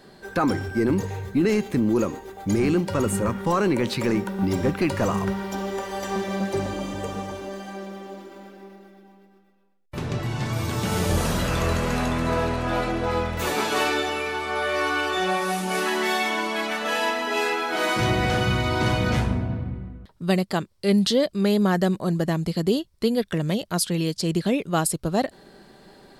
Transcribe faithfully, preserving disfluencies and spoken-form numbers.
தமிழ் எனும் இணையத்தின் மூலம் மேலும் பல சிறப்பான நிகழ்ச்சிகளை நீங்கள் கேட்கலாம். வணக்கம். இன்று மே மாதம் ஒன்பதாம் திகதி திங்கட்கிழமை. ஆஸ்திரேலிய செய்திகள் வாசிப்பவர்